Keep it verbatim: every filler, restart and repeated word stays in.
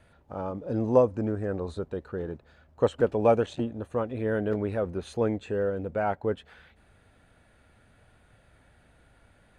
um, and love the new handles that they created. Of course, we've got the leather seat in the front here, and then we have the sling chair in the back, which